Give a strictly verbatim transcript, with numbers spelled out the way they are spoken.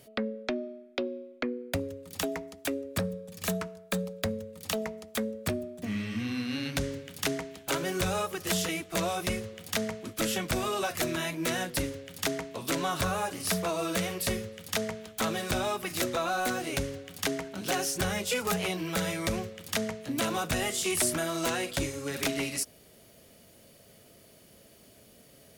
She'd smell like you every day.